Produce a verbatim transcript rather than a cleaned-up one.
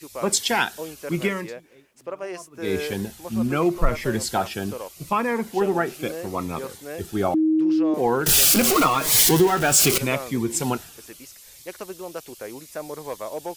Let's chat. We guarantee Sprawa jest, no pressure discussion to find out if we're the right fit for one another. If we all bored, and if we're not, we'll do our best to connect you with someone. Jak to wygląda tutaj? Ulica Morwowa. Obok